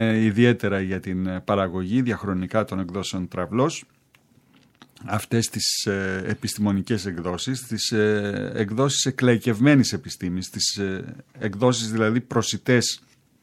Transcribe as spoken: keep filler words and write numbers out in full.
ε, ιδιαίτερα για την παραγωγή διαχρονικά των εκδόσεων Τραυλός, αυτές τις ε, επιστημονικές εκδόσεις, τις ε, εκδόσεις εκλαϊκευμένης επιστήμης, τις ε, εκδόσεις δηλαδή προσιτές